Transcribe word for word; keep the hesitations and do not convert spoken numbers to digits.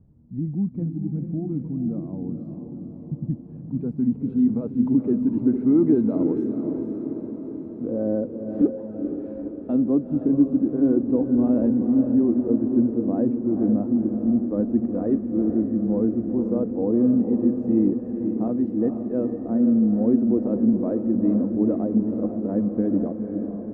Wie gut kennst du dich mit Vogelkunde aus? Gut, dass du nicht geschrieben hast, wie gut kennst du dich mit Vögeln aus? Äh, ansonsten könntest du äh, doch mal ein Video über bestimmte Waldvögel machen, beziehungsweise Greifvögel wie Mäusebussard, Eulen, et cetera. Habe ich letzt erst einen Mäusebussard im Wald gesehen, obwohl er eigentlich auf freiem Feld war.